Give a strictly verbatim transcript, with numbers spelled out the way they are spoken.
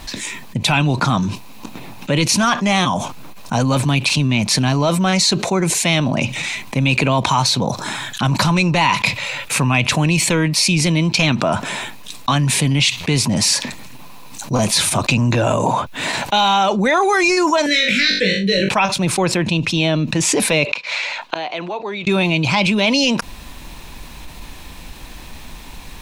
The time will come, but it's not now. I love my teammates and I love my supportive family. They make it all possible. I'm coming back for my twenty-third season in Tampa. Unfinished business. Let's fucking go. Uh, where were you when that happened at approximately four thirteen p.m. Pacific? Uh, and what were you doing? And had you any